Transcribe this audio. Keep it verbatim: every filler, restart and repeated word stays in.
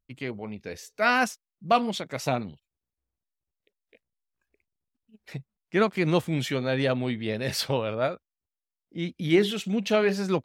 y qué bonita estás, vamos a casarnos. Creo que no funcionaría muy bien eso, ¿verdad? Y, y eso es muchas veces lo